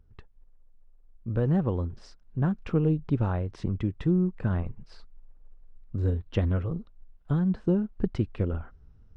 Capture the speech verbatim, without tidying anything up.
Benevolence naturally divides into two kinds, the general and the particular.